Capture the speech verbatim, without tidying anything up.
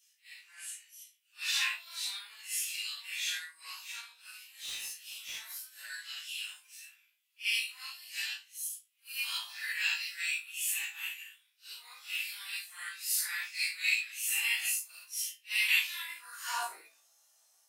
described the Great Reset as, quote, an economic recovery